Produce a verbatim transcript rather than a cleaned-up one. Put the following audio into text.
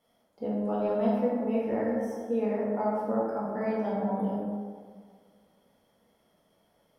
The volumetric measures here are for comparison only.